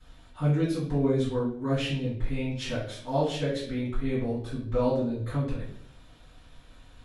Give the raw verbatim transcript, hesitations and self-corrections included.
Hundreds of boys were rushing and paying checks, all checks being payable to Belden and Company.